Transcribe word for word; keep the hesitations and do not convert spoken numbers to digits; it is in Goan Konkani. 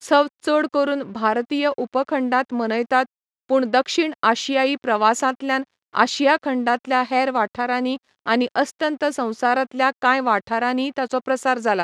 उत्सव चड करून भारतीय उपखंडांत मनयतात, पूण दक्षिण आशियाई प्रवासांतल्यान आशिया खंडांतल्या हेर वाठारांनी आनी अस्तंत संवसारांतल्या कांय वाठारांनीय ताचो प्रसार जाला.